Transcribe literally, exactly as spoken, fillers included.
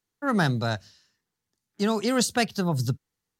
remember, you know, irrespective of the